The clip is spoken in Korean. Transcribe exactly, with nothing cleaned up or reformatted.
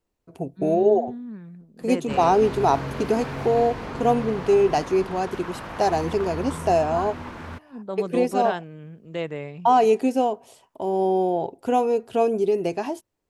보고 음. 그게 좀 네네. 마음이 좀 아프기도 했고 '그런 분들 나중에 도와드리고 싶다.'라는 생각을 했어요. 예 너무 그래서 노블한 네네. 아 예 그래서 어 그러면 '그런 일은 내가 할 수'